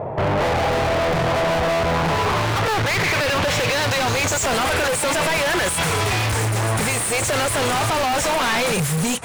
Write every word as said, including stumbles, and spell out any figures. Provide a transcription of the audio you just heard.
Aproveita que o verão está chegando e aumente a sua nova coleção de Havaianas. Visite a nossa nova loja online.